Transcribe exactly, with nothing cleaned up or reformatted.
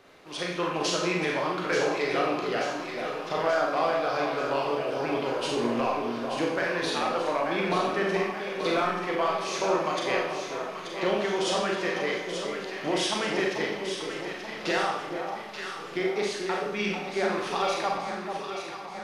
सैयदुल मुरसलीन ने वहाँ खड़े होकर ऐलान किया, फरमाया ला इलाहा इल्लल्लाह मुहम्मदुर रसूलुल्लाह। जो पहले सादक और अमीन मानते थे, ऐलान के बाद शोर मच गया, क्योंकि वो समझते थे वो समझते थे क्या कि इस अरबी के अल्फाज का